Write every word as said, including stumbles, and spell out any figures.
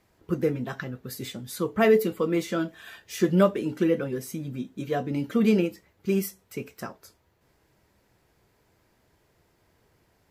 put them in that kind of position. So private information should not be included on your C V. If you have been including it, please take it out.